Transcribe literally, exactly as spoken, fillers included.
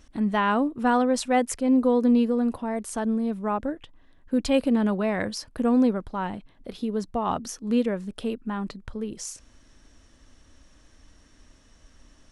"And thou, valorous Redskin?" Golden Eagle inquired suddenly of Robert, who, taken unawares, could only reply that he was Bobs, leader of the Cape Mounted Police.